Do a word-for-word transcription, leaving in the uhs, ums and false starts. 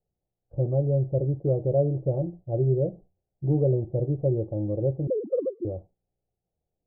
Gmailen zerbitzuak erabiltzean, adibidez, Googlen zerbitzaietan gordetzen da informazioa.